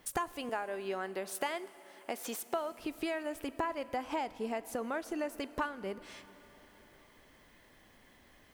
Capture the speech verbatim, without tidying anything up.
stuffing out of you, understand? As he spoke, he fearlessly patted the head he had so mercilessly pounded,